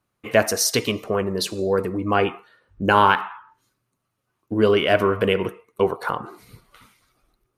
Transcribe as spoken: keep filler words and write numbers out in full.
that's a sticking point in this war that we might not really ever have been able to overcome.